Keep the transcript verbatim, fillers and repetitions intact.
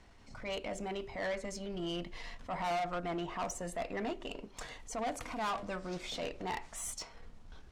create as many pairs as you need for however many houses that you're making. So let's cut out the roof shape next.